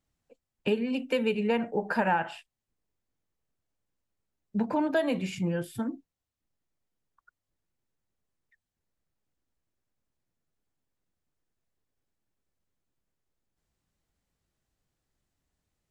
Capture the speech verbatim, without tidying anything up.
Evlilikte verilen o karar. Bu konuda ne düşünüyorsun?